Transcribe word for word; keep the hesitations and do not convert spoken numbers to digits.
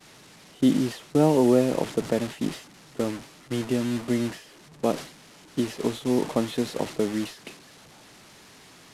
he is well aware of the benefits the medium brings but is also conscious of the risks